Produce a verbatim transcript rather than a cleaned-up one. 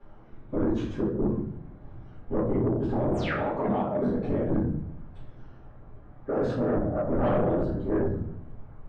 But it's true. What people was telling me about when I was a kid. That's when, when I was a kid.